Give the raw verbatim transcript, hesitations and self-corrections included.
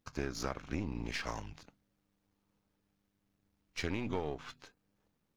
زرین نشاند. چنین گفت